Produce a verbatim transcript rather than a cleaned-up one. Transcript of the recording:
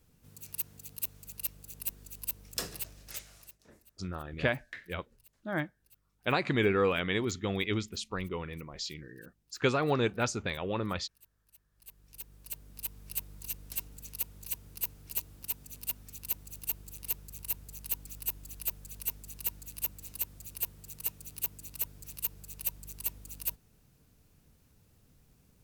Nine. Okay. Yeah. Yep. All right. And I committed early. I mean, it was going. It was the spring going into my senior year. It's because I wanted. That's the thing. I wanted my.